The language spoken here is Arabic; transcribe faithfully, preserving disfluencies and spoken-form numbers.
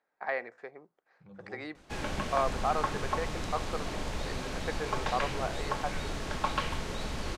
عاني فاهم، فتلاقيه اه بيتعرض لمشاكل اكتر من المشاكل اللي بيتعرض لها اي حد